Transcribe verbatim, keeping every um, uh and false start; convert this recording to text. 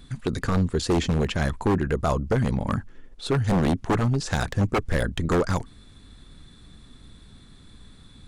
After the conversation which I have quoted about Barrymore, Sir Henry put on his hat and prepared to go out.